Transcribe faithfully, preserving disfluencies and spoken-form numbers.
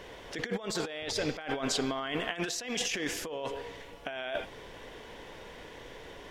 The good ones are theirs and the bad ones are mine. And the same is true for uh,